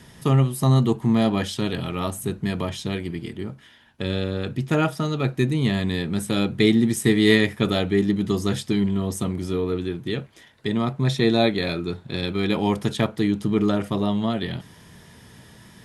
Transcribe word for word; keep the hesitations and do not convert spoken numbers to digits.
Sonra bu sana dokunmaya başlar ya, rahatsız etmeye başlar gibi geliyor. Ee, bir taraftan da bak dedin ya hani mesela belli bir seviyeye kadar belli bir dozajda ünlü olsam güzel olabilir diye. Benim aklıma şeyler geldi. Ee, böyle orta çapta YouTuber'lar falan var ya.